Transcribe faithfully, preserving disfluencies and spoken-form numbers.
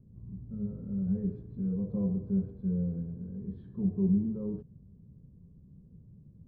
uh, heeft uh, wat dat betreft uh, is compromisloos.